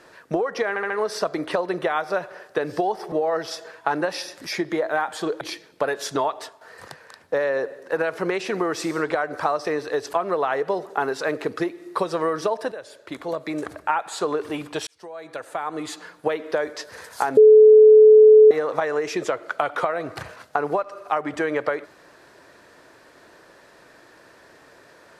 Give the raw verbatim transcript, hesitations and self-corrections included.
More journalists have been killed in Gaza than both wars, and this should be an absolute, but it's not. Uh, the information we're receiving regarding Palestine is, is unreliable and it's incomplete because of a result of this. People have been absolutely destroyed, their families wiped out, and violations are occurring. And what are we doing about